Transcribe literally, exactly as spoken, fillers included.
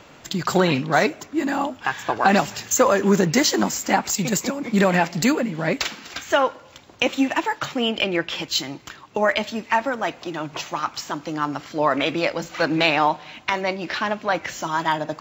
you clean, right? You know, that's the worst. I know. So uh, with additional steps, you just don't you don't have to do any, right? So if you've ever cleaned in your kitchen, or if you've ever, like, you know, dropped something on the floor, maybe it was the mail, and then you kind of like saw it out of the